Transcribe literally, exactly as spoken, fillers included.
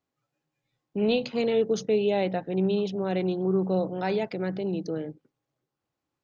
Nik genero ikuspegia eta feminismoaren inguruko gaiak ematen nituen.